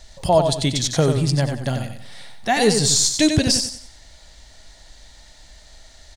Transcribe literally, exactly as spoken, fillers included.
Paul just teaches code. He's never done it. That is the stupidest